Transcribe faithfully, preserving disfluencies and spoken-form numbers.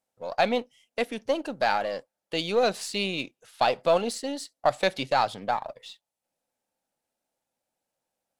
Well, I mean, if you think about it, the U F C fight bonuses are fifty thousand dollars.